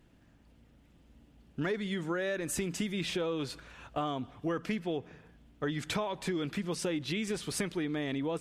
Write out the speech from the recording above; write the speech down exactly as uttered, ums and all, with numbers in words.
Maybe you've read and seen T V shows um, where people, or you've talked to, and people say Jesus was simply a man. He wasn't